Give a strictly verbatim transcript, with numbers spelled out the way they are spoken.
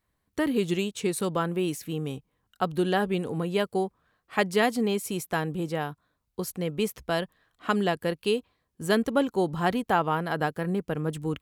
تر ہجری چھ سو بانوے عیسوی میں عبد اللہ بن امیہ کو حجاج نے سیستان بھیجا اس نے بست پر حملہ کرکے زنتبل کو بھاری تاوان ادا کرنے پر مجبور